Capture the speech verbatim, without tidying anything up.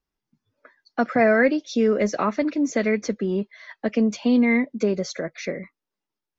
A priority queue is often considered to be a container data structure.